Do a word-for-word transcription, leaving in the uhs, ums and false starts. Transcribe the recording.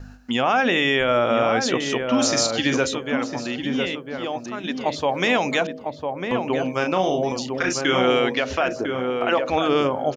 Miral et, euh, et sur, surtout euh, c'est ce qui les a sauvés à la pandémie et qui est en train de les transformer en GAFA, dont maintenant on dit presque GAFAD. Alors qu'en